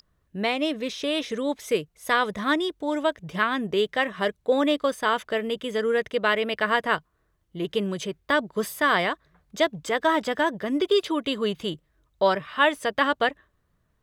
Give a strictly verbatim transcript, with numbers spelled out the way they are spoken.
मैंने विशेष रूप से सावधानीपूर्वक ध्यान देकर हर कोने को साफ करने की जरूरत के बारे में कहा था, लेकिन मुझे तब गुस्सा आया जब जगह जगह गंदगी छूटी हुई थी और हर सतह पर